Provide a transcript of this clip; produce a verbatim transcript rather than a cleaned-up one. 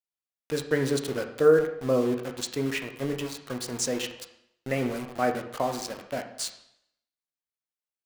This brings us to the third mode of distinguishing images from sensations, namely by their causes and effects.